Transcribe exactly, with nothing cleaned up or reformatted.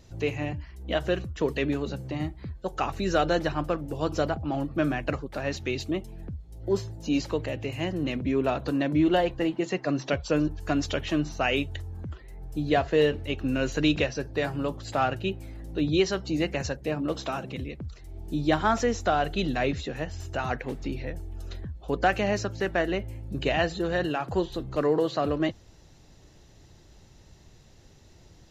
सकते हैं या फिर छोटे भी हो सकते हैं। तो काफी ज्यादा जहां पर बहुत ज्यादा अमाउंट में मैटर होता है स्पेस में, उस चीज को कहते हैं नेब्यूला। तो नेब्यूला एक तरीके से कंस्ट्रक्शन कंस्ट्रक्शन साइट या फिर एक नर्सरी कह सकते हैं हम लोग स्टार की। तो ये सब चीजें कह सकते हैं हम लोग स्टार के लिए। यहां से स्टार की लाइफ जो है स्टार्ट होती है। होता क्या है, सबसे पहले गैस जो है लाखों करोड़ों सालों में